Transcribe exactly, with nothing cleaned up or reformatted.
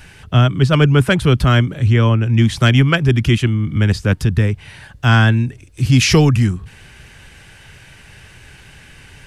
Uh, Miz Ahmed, thanks for your time here on Newsnight. You met the Education Minister today, and he showed you